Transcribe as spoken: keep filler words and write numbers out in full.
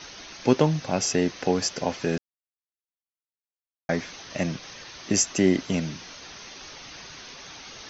Potong Pasir Post Office Drive and Istay Inn.